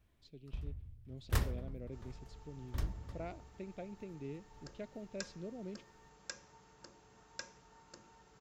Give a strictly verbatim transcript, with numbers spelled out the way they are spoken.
se a gente não se apoiar na melhor evidência disponível para tentar entender o que acontece normalmente